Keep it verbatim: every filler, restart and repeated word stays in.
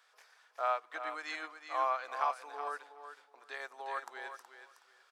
Uh, good to be with you uh, in the house of the Lord on the day of the Lord with